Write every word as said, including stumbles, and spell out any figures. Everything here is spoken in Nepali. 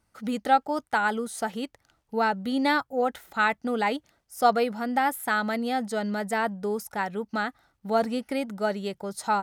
मुखभित्रको तालुसहित वा बिना ओठ फाट्नुलाई सबैभन्दा सामान्य जन्मजात दोषका रूपमा वर्गीकृत गरिएको छ।